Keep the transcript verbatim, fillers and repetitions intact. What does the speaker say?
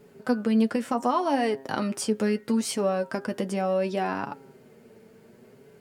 как бы не кайфовала, там, типа, и тусила, как это делала я.